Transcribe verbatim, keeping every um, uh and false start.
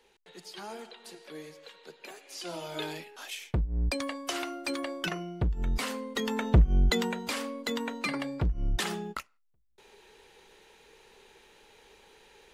It's hard to breathe, but that's alright. Hush.